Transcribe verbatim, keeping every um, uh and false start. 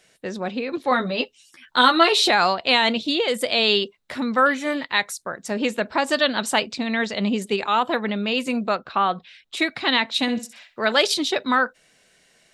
is what he informed me, on my show. And he is a conversion expert. So he's the president of Site Tuners, and he's the author of an amazing book called True Connections, Relationship Marketing